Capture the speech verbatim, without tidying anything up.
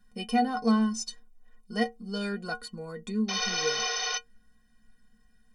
They cannot last. Let Lord Luxmore do what he will.